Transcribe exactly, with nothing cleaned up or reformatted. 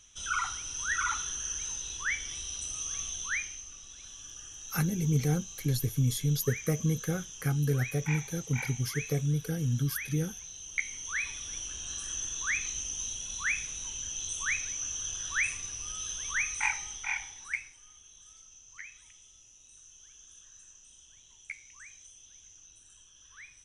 Han eliminat les definicions de tècnica, camp de la tècnica, contribució tècnica, indústria.